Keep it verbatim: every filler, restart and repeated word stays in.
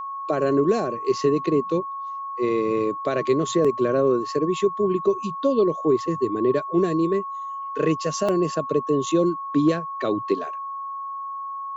para anular ese decreto, eh, para que no sea declarado de servicio público, y todos los jueces, de manera unánime, rechazaron esa pretensión vía cautelar.